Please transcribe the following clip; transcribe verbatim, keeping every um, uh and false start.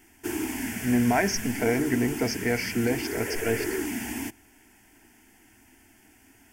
In den meisten Fällen gelingt das eher schlecht als recht.